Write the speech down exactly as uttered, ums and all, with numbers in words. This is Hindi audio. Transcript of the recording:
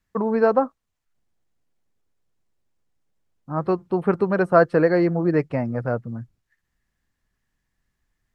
मूवी ज्यादा। हाँ तो तू फिर तू मेरे साथ चलेगा, ये मूवी देख के आएंगे साथ में।